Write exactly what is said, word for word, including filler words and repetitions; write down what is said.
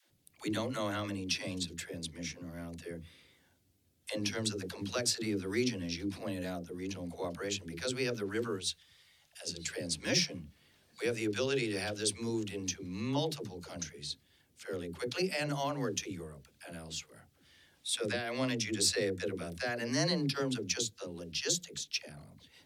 We don't know how many chains of transmission are out there. In terms of the complexity of the region, as you pointed out, the regional cooperation, because we have the rivers as a transmission, we have the ability to have this moved into multiple countries fairly quickly and onward to Europe and elsewhere. So that I wanted you to say a bit about that. And then in terms of just the logistics channel,